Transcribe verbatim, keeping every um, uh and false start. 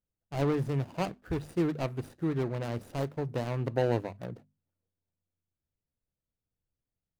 I was in hot pursuit of the scooter when I cycled down the boulevard.